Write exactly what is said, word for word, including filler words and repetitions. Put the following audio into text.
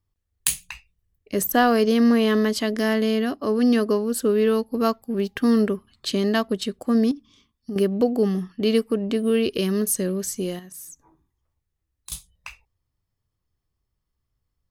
Essaawa eri emu ey'amakya ga leero, obunnyogo busuubirwa okuba ku bitundu kyenda ku kikumi ng'ebbugumu liri ku diguli emu Celsius.